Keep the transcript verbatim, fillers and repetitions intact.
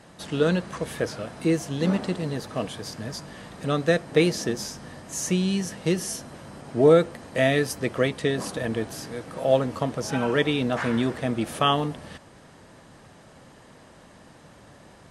This learned professor is limited in his consciousness, and on that basis sees his work as the greatest, and it's all-encompassing already, nothing new can be found.